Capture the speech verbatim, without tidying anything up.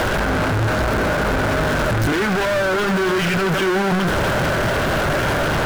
They were in the Legion of Doom.